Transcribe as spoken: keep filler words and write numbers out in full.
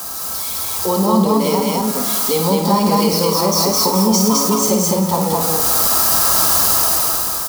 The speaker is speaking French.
Au nord de l'air, les montagnes et les oasis se fournissent en ruisselement.